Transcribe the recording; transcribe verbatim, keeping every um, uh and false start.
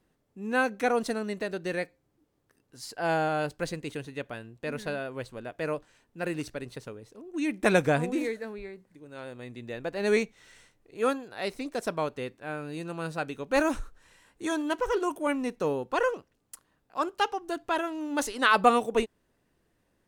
nagkaroon siya ng Nintendo Direct uh, presentation sa Japan, pero mm-hmm. sa West wala. Pero na-release pa rin siya sa West. Ang weird talaga. Ang hindi, weird, ang weird. Hindi ko na maintindihan. But anyway, yun, I think that's about it. Uh, yun ang masasabi ko. Pero, yun, napaka-lukewarm nito. Parang, on top of that, parang mas inaabangan ko pa yung